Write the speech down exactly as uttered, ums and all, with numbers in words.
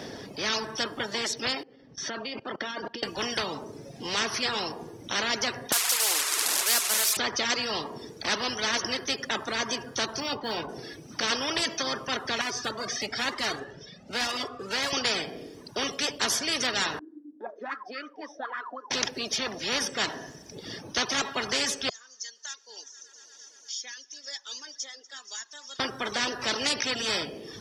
यहाँ उत्तर प्रदेश में सभी प्रकार के गुंडों, माफियाओं, अराजक तत्वों व भ्रष्टाचारियों एवं राजनीतिक आपराधिक तत्वों को कानूनी तौर पर कड़ा सबक सिखाकर वे उन्हें उनकी असली जगह अर्थात जेल की सलाखों के पीछे भेजकर तथा प्रदेश की आम जनता को शांति व अमन चैन का वातावरण प्रदान करने के लिए